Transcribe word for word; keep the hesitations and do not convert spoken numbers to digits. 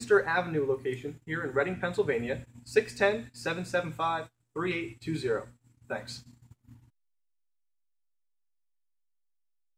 Easter Avenue location here in Reading, Pennsylvania, six one zero, seven seven five, three eight two zero. Thanks.